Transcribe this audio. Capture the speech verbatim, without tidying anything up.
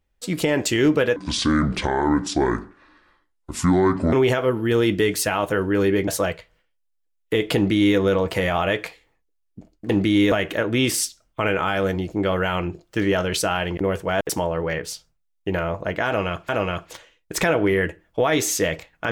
You can too, but at the same time, it's like, I feel like when we have a really big South or a really big, it's like, it can be a little chaotic and be like, at least on an island, you can go around to the other side and get northwest, smaller waves, you know, like, I don't know. I don't know. It's kind of weird. Hawaii's sick. I'm